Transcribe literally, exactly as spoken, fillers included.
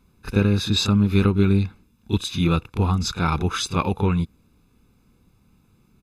které si sami vyrobili, uctívat pohanská božstva okolní.